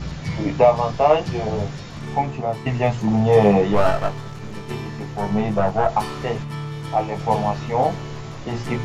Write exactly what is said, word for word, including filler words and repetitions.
davantage, euh, comme tu l'as si bien souligné, il y a la possibilité de se former, d'avoir accès à l'information. Et c'est